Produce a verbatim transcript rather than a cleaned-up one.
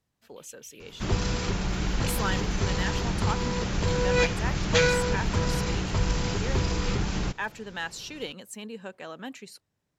Association. The slime became a national talking point for gun rights activists after a speech. After the mass shooting at Sandy Hook Elementary School